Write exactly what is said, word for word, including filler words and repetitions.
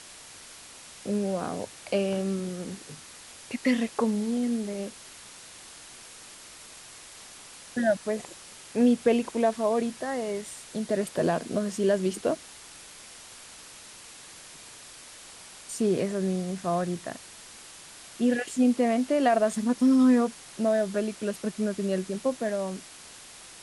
Guau, em, que te recomiende. Bueno, pues mi película favorita es Interestelar. No sé si la has visto. Sí, esa es mi, mi favorita. Y recientemente, la verdad, hace rato no veo, no veo películas porque no tenía el tiempo, pero